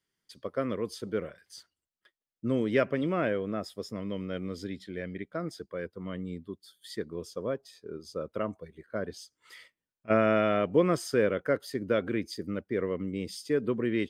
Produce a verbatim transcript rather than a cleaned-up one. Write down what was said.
пока народ собирается. Ну, я понимаю, у нас в основном, наверное, зрители американцы, поэтому они идут все голосовать за Трампа или Харрис. Бонасера, как всегда, Грытьев на первом месте. Добрый вечер.